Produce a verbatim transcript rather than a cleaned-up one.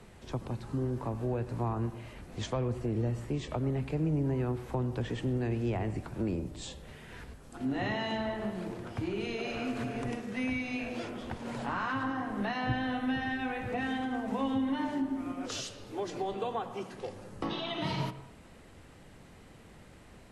Csapatmunka volt, van, és valószínűleg lesz is, ami nekem mindig nagyon fontos, és mindig nagyon hiányzik, ha nincs. Nem kérdés, I'm an American woman. Most mondom a titkot.